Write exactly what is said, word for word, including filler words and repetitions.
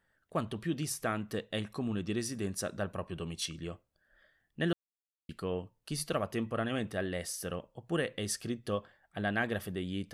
quanto più distante è il comune di residenza dal proprio domicilio. Nello specifico, chi si trova temporaneamente all'estero oppure è iscritto all'anagrafe degli